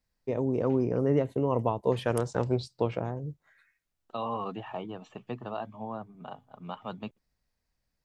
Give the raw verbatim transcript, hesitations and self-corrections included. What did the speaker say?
أوي أوي الأغنية دي ألفين وأربعتاشر مثلا ألفين وستاشر يعني. اه دي حقيقة، بس الفكرة بقى ان هو مع مع احمد مكي